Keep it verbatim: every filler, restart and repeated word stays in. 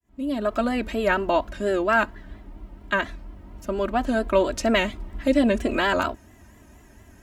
นี่ไงเราก็เลยพยายามบอกเธอว่าอ่ะสมมติว่าเธอโกรธใช่ไหมให้เธอนึกถึงหน้าเรา